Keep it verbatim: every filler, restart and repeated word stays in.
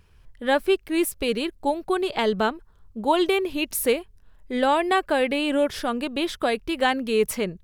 Rafi Chris পেরির Konkani album golden হিটসে Lorna কর্ডেইরোর সঙ্গে বেশ কয়েকটি গান গেয়েছেন।